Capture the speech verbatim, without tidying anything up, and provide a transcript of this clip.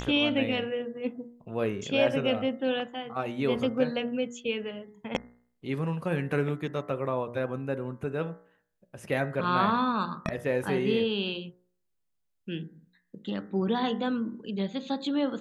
छेद छुड़वाने कर देते। वही छेद वैसे था। करते थोड़ा सा, हाँ ये हो जैसे सकता है। गुल्लक में छेद रहता है। इवन उनका इंटरव्यू कितना तगड़ा होता है, बंदा ढूंढते जब स्कैम करना है, हाँ। ऐसे ऐसे अरे। ये। हम्म। क्या पूरा एकदम जैसे सच में